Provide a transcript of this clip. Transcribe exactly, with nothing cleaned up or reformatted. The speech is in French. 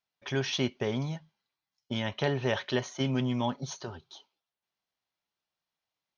clocher peigne et un calvaire classé monument historique.